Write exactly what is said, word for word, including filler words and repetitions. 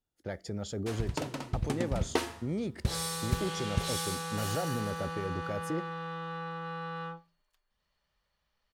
w trakcie naszego życia. A ponieważ nikt nie uczy nas o tym na żadnym etapie edukacji,